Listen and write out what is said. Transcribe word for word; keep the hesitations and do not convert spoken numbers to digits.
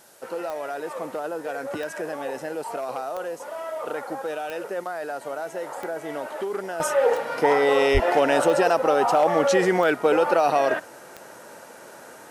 Contratos laborales con todas las garantías que se merecen los trabajadores, recuperar el tema de las horas extras y nocturnas, que con eso se han aprovechado muchísimo del pueblo trabajador.